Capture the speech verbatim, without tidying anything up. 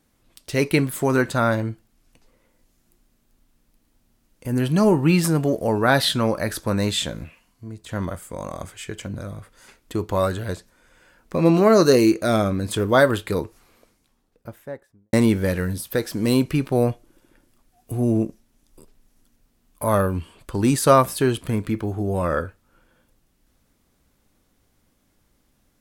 taken before their time, and there's no reasonable or rational explanation. Let me turn my phone off. I should turn that off. Do apologize. But Memorial Day um, and Survivor's Guilt affects many veterans, affects many people who are police officers, many people who are